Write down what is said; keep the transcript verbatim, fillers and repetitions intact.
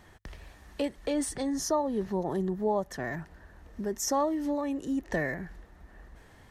It is insoluble in water, but soluble in ether.